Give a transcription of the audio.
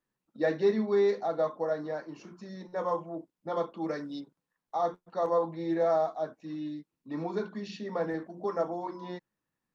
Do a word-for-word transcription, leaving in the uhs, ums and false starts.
yageriwe agakoranya inshuti n'abaturanyi akababwira ati nimuze twishimane kuko nabonye